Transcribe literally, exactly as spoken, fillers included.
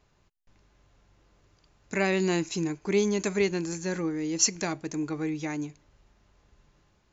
правильно афина курение это вредно для здоровья я всегда об этом говорю яне